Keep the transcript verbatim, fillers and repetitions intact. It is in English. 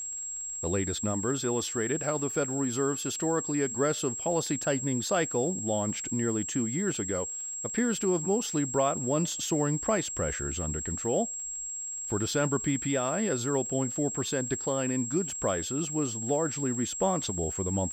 The latest numbers illustrated how the Federal Reserve's historically aggressive policy tightening cycle, launched nearly two years ago, appears to have mostly brought once soaring price pressures under control. For December P P I, a zero point four percent decline in goods prices was largely responsible for the monthly